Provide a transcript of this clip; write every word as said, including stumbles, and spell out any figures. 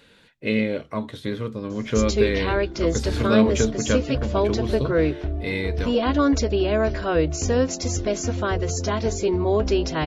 Eh, aunque estoy disfrutando mucho Two de, aunque characters estoy disfrutando define the mucho de escucharte specific con fault mucho of the gusto, group. eh, tengo The add-on to the error code serves to specify the status in more detail.